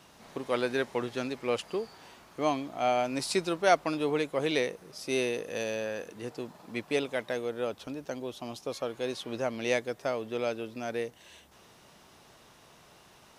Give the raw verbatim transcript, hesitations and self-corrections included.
college रे पढ़ुचंदी plus two एवं निश्चित रूपे आपण जो भली कहले सी जेहेतु बीपीएल कैटेगरी अच्छी समस्त सरकारी सुविधा मिलिया कथा उज्ज्वला योजना रे